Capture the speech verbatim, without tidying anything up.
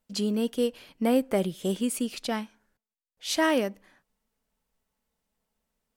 जीने के नए तरीके ही सीख जाएं। शायद